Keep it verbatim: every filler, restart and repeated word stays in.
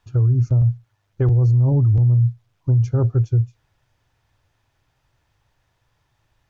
Tarifa, there was an old woman who interpreted.